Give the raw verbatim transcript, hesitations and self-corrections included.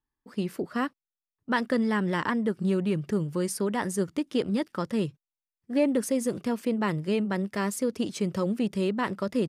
vũ khí phụ khác. Bạn cần làm là ăn được nhiều điểm thưởng với số đạn dược tiết kiệm nhất có thể. Game được xây dựng theo phiên bản game bắn cá siêu thị truyền thống, vì thế bạn có thể